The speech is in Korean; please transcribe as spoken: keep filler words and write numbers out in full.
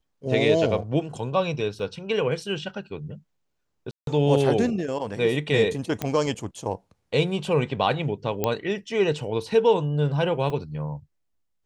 되게 잠깐 오, 몸 건강에 대해서 챙기려고 헬스를 시작했거든요. 와, 잘 저도 됐네요. 네, 네 헬스, 네, 이렇게 진짜 건강에 좋죠. 애니처럼 이렇게 많이 못하고 한 일주일에 적어도 세 번은 하려고 하거든요.